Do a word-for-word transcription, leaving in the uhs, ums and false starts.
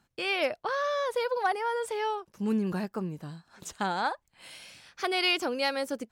일. 와, 새해 복 많이 받으세요. 부모님과 할 겁니다. 자, 한 해를 정리하면서 듣기